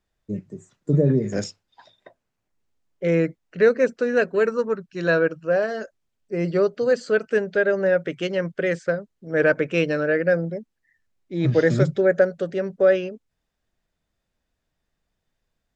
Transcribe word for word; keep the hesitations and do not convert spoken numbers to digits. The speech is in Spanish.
¿Tú qué piensas? Eh, creo que estoy de acuerdo porque la verdad, eh, yo tuve suerte de entrar a una pequeña empresa, no era pequeña, no era grande, y por eso Ujú. estuve tanto tiempo ahí.